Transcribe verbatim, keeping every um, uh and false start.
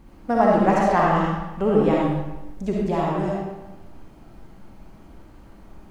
เมื่อวันหยุดราชการนะรู้หรือยังหยุดยาวด้วย